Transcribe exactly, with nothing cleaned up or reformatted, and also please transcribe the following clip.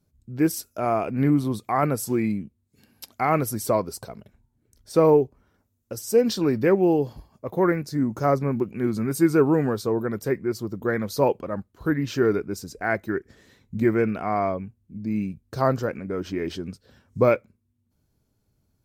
this uh, news was honestly, I honestly saw this coming. So essentially there will, according to Cosmic Book News, and this is a rumor, so we're going to take this with a grain of salt, but I'm pretty sure that this is accurate given um, the contract negotiations. But